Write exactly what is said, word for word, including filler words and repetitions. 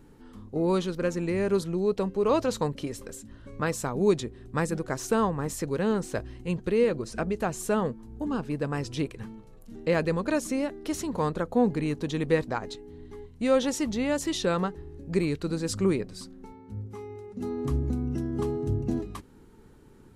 Hoje os brasileiros lutam por outras conquistas. Mais saúde, mais educação, mais segurança, empregos, habitação, uma vida mais digna. É a democracia que se encontra com o grito de liberdade. E hoje esse dia se chama Grito dos Excluídos.